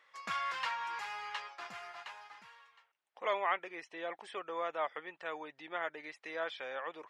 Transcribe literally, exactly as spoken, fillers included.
kulan waxaan dhageystayaal ku soo dhawaada xubinta weydiimaha dhageystayaasha ee cudurka